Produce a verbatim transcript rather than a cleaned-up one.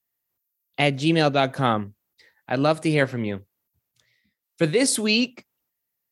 at gmail dot com. I'd love to hear from you. For this week,